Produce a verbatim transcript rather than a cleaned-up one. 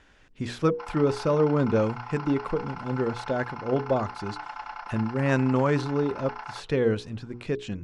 He slipped through a cellar window, hid the equipment under a stack of old boxes, and ran noisily up the stairs into the kitchen.